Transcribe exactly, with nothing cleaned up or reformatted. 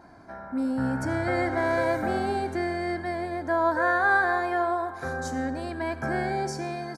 믿음에 믿음을 더하여 주님의 크신